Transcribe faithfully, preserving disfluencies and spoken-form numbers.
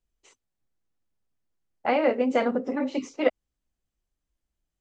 ايوه يا بنتي، انا كنت بحب شكسبير